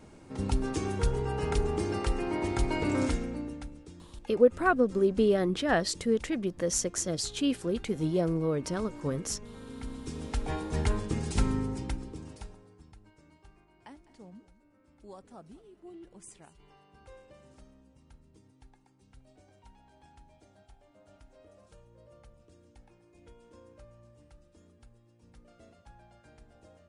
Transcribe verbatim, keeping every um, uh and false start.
It would probably be unjust to attribute this success chiefly to the young lord's eloquence. أنتم وطبيب الأسرة.